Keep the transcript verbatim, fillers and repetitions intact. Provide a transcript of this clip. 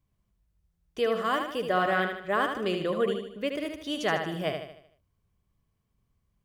त्योहार के दौरान रात में लोहड़ी वितरित की जाती है।